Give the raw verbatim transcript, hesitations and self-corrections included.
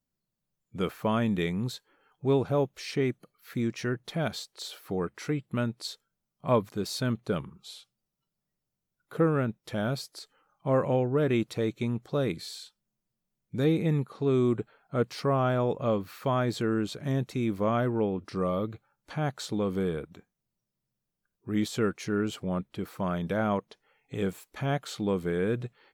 The findings will help shape future tests for treatments of the symptoms. Current tests are already taking place. They include a trial of Pfizer's antiviral drug Paxlovid. Researchers want to find out if Paxlovid